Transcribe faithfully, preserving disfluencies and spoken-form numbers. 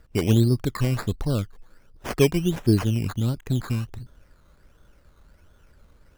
but when he looked across the park, the scope of his vision was not contracted.